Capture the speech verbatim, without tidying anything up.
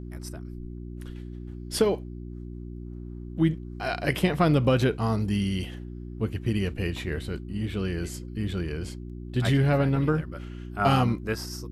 against them. So we, I can't find the budget on the Wikipedia page here, so it usually is. Usually is. Did I you have a number? Either, but, um, um, this